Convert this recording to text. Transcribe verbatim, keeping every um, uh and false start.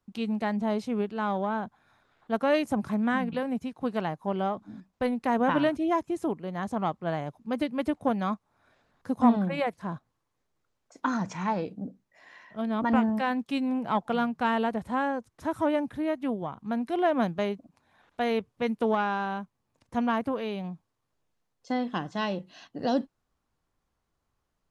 กินการใช้ชีวิตเราว่าแล้วก็สำคัญมาอืมกเรื่องนี้ที่คุยกับหลายคนแล้วอืมเป็นกลายว่าเป็นเรื่องค่ะที่ยากที่สุดเลยนะสำหรับหลายๆไม่ใช่ไม่ทุกคนเนาะคือคอืมวามเครียดค่ะอ่าใช่เออเนาะมันปรับการกินออกกำลังกายแล้วแต่ถ้าถ้าเขายังเครียดอยู่อ่ะมันก็เลยเหมือนไปไปเป็นตัวทำร้ายตัวเองใช่ค่ะใช่แล้ว